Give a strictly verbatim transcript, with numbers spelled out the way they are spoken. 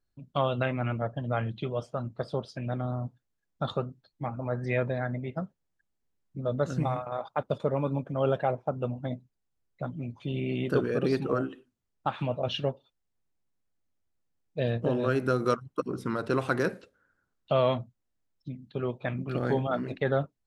اه دايما انا بعتمد على اليوتيوب اصلا كسورس ان انا اخد معلومات زياده يعني بيها. ب- أيوة. بسمع حتى في الرمض، ممكن اقول لك على حد معين. كان في طب يا دكتور ريت اسمه قول لي. احمد اشرف. اه. والله ده جربت أو سمعت له حاجات. آه، قلت له كان طيب جلوكوما قبل جميل. كده.